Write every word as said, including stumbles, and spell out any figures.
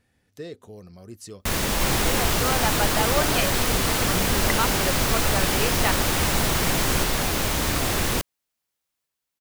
Con Maurizio. Toda la Patagonia y más por el derecha.